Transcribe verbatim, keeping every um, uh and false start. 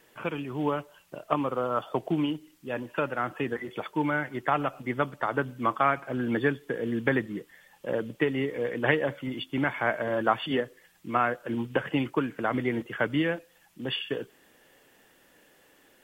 آخر اللي هو أمر حكومي يعني صادر عن السيد رئيس الحكومة يتعلق بضبط عدد مقاعد المجالس البلدية. بالتالي الهيئة في اجتماعها العشية مع المتدخلين الكل في العملية الانتخابية باش